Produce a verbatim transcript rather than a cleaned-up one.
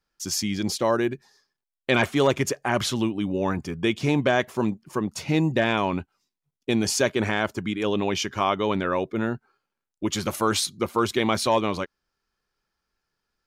the season started. And I feel like it's absolutely warranted. They came back from, from ten down in the second half to beat Illinois Chicago in their opener, which is the first, the first game I saw them. I was like,